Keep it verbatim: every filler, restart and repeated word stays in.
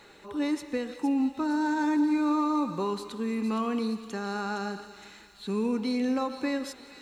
Pres per compagno vostro umanitat, sud in lo per